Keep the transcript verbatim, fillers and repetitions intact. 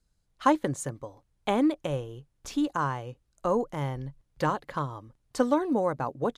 hyphen symbol, N A T I O N dot com to learn more about what